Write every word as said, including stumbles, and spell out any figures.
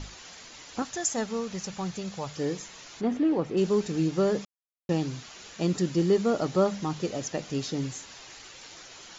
After several disappointing quarters, Nestlé was able to revert the trend and to deliver above market expectations.